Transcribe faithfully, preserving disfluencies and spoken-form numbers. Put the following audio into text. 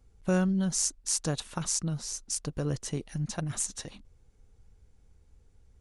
firmness, steadfastness, stability and tenacity.